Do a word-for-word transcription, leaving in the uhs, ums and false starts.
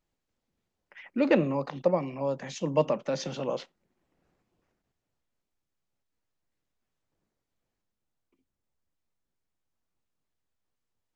لوجان هو كان طبعا هو تحسه البطل بتاع السلسله اصلا.